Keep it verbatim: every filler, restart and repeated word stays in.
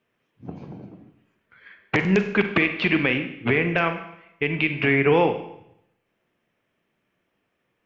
பெண்ணுக்குப் பேச்சுரிமை வேண்டாம் என்கின்றீரோ?